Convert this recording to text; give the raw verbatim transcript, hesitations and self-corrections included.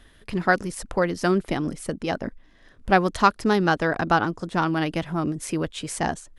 Can hardly support his own family, said the other. But I will talk to my mother about Uncle John when I get home and see what she says.